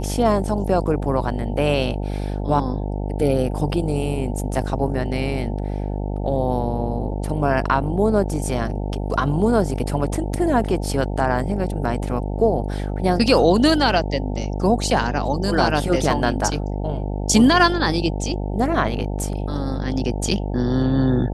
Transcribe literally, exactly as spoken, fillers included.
시안 성벽을 보러 갔는데 와, 어. 네, 거기는 진짜 가보면은 어 정말 안 무너지지 않게 안 무너지게 정말 튼튼하게 지었다라는 생각이 좀 많이 들었고 그냥 그게 어느 나라 때인데? 그 혹시 알아? 어느 몰라, 나라 때 기억이 안 난다. 어. 진나라는 아니겠지? 진나라는 아니겠지. 어, 아니겠지. 음.